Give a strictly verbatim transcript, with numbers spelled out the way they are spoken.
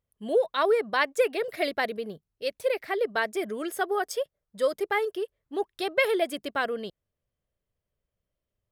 ମୁଁ ଆଉ ଏ ବାଜେ ଗେମ୍ ଖେଳିପାରିବିନି । ଏଥିରେ ଖାଲି ବାଜେ ରୁଲ୍ ସବୁ ଅଛି, ଯୋଉଥିପାଇଁକି ମୁଁ କେବେ ହେଲେ ଜିତିପାରୁନି ।